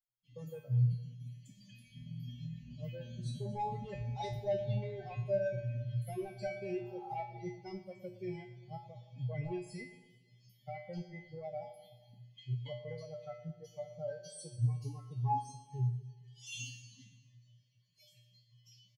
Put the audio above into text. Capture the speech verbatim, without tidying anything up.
बंद है। अगर इसको ये हाई क्वालिटी में आप करना चाहते हैं तो आप एक काम कर सकते हैं, आप बढ़िया से कार्टन के द्वारा कपड़े वाला कार्टन के पड़ता है उससे घुमा घुमा के बांध सकते हैं।